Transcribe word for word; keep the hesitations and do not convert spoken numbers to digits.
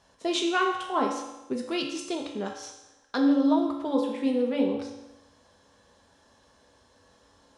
So she rang twice, with great distinctness, and with a long pause between the rings.